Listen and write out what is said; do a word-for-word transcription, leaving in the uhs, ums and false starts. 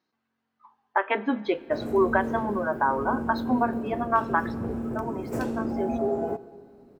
Aquests objectes col·locats damunt una taula es convertien en els màxims protagonistes dels seus jocs.